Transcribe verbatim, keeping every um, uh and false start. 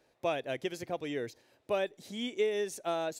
but uh, give us a couple years. But he is uh,